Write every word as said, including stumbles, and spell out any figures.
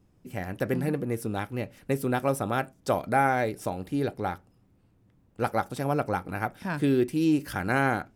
แขนแต่เป็นให้เป็นในสุนัขเนี่ยในสุนัขเราสามารถเจาะได้สองที่หลักๆหลักๆต้องใช้ว่าหลักๆนะครับคือที่ขาหน้า